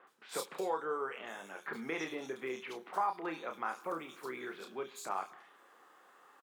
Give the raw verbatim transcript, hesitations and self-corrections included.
supporter and a committed individual, probably of my thirty-three years at Woodstock,